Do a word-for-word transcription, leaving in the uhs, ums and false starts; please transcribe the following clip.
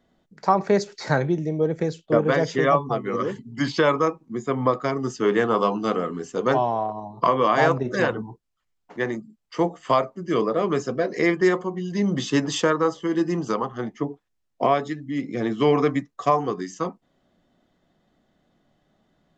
Tam fast food yani, bildiğim böyle fast food Ya ben doyuracak şeyi şeyden anlamıyorum. bahsediyoruz. Dışarıdan mesela makarna söyleyen adamlar var mesela. Ben Aa, abi ben de hayatta hiç yani, yapamam. yani çok farklı diyorlar ama mesela ben evde yapabildiğim bir şey dışarıdan söylediğim zaman hani çok acil bir, yani zorda bir kalmadıysam